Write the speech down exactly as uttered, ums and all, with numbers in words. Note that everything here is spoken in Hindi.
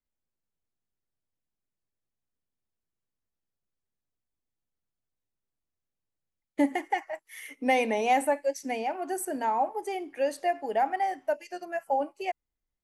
नहीं नहीं, ऐसा कुछ नहीं है, मुझे सुनाओ, मुझे इंटरेस्ट है पूरा, मैंने तभी तो तुम्हें फोन किया।